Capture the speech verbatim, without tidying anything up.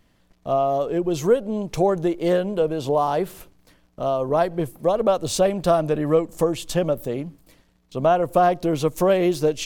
Uh, it was written toward the end of his life, uh, right, bef- right about the same time that he wrote First Timothy. As a matter of fact, there's a phrase that